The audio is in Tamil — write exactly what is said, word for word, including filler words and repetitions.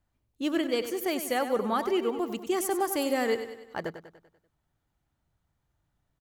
இவர் இந்த எக்ஸசைஸ ஒரு மாதிரி ரொம்ப வித்தியாசமா செய்றாரு. அத